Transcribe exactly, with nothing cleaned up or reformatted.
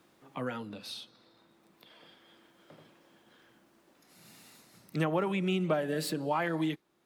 around us. Now, what do we mean by this, and why are we